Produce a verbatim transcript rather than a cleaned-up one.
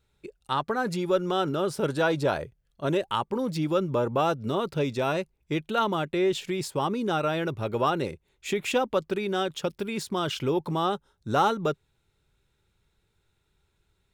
આપણા જીવનમાં ન સર્જાઈ જાય, અને આપણું જીવન બરબાદ ન થઈ જાય, એટલા માટે શ્રી સ્વામિનારાયણ ભગવાને શિક્ષાપત્રીના છત્રીસમા શ્લોકમાં લાલ બત્તી